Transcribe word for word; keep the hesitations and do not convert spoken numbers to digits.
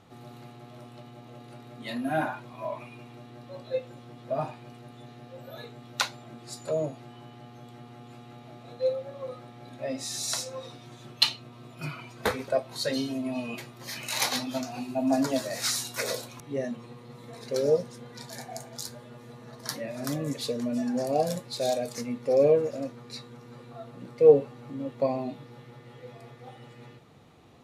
Yan na. Oh. Ba? Gusto. Guys. Pakita ko sa inyo yung ang laman niya guys. So, yan. Ito. Yan. User manual. Sara Tinitor. At ito. Ano pang